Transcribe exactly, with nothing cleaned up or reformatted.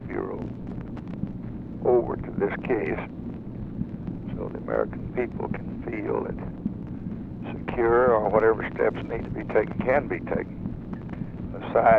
Bureau over to this case so the American people can feel that secure or whatever steps need to be taken can be taken. Aside